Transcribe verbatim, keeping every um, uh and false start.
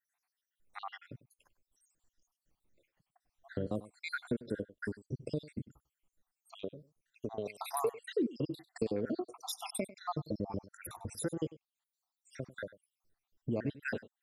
やりたい。